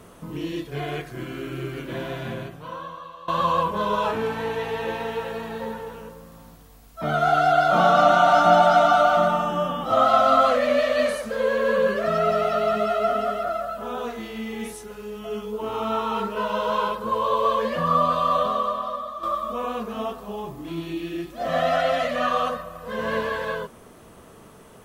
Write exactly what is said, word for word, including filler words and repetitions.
밑에 그네 가마에